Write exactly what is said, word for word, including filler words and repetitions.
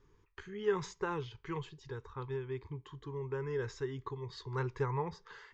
puis un stage, puis ensuite il a travaillé avec nous tout au long de l'année. Là, ça y est, il commence son alternance.